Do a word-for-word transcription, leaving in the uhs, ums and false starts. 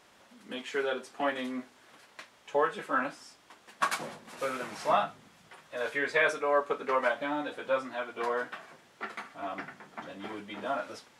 make sure that it's pointing towards your furnace. Put it in the slot. And if yours has a door, put the door back on. If it doesn't have a door, um, then you would be done at this